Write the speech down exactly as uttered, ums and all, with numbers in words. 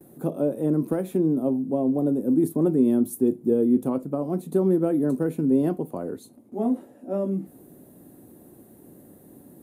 an impression of well, one of the, at least one of the amps that uh, you talked about. Why don't you tell me about your impression of the amplifiers? Well, um,